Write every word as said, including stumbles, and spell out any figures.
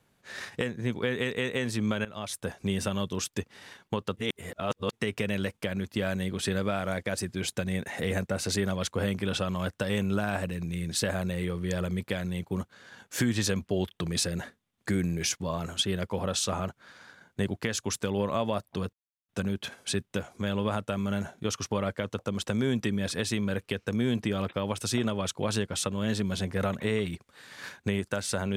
En, niin kuin en, en, ensimmäinen aste niin sanotusti, mutta ei kenellekään nyt jää niin kuin siinä väärää käsitystä, niin eihän tässä siinä vaiheessa, kun henkilö sanoo, että en lähde, niin sehän ei ole vielä mikään niin kuin fyysisen puuttumisen kynnys, vaan siinä kohdassahan niin kuin keskustelu on avattu, että nyt sitten meillä on vähän tämmöinen, joskus voidaan käyttää tämmöistä myyntimies-esimerkkiä, että myynti alkaa vasta siinä vaiheessa, kun asiakas sanoo ensimmäisen kerran ei, niin tässähän nyt